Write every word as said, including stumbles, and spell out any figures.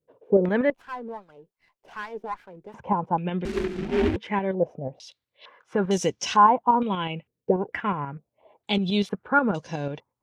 For a limited time only, Tye is offering discounts on membership Chatter listeners. So visit tye online dot com and use the promo code